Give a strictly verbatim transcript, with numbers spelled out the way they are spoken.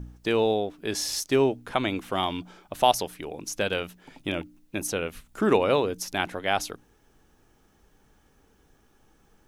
still is still coming from a fossil fuel instead of, you know, instead of crude oil, it's natural gas or